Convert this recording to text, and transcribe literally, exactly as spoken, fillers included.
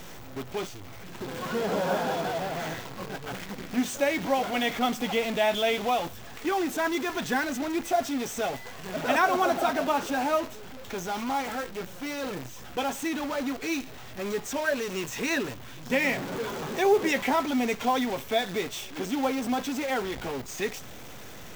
with pussy. You stay broke when it comes to getting that laid wealth. The only time you get vagina is when you're touching yourself. And I don't want to talk about your health, because I might hurt your feelings. But I see the way you eat, and your toilet needs healing. Damn, it would be a compliment to call you a fat bitch, because you weigh as much as your area code, six.